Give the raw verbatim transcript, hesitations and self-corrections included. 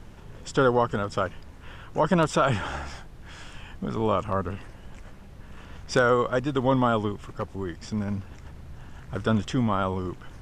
started walking outside. Walking outside was a lot harder. So I did the one mile loop for a couple weeks, and then I've done the two mile loop.